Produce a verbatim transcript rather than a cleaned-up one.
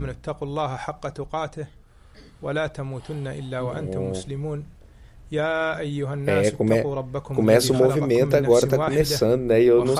اتقوا الله حق تقاته ولا تموتن إلا وأنتم مسlimun. É, come, começa o movimento agora, tá começando, né? E eu não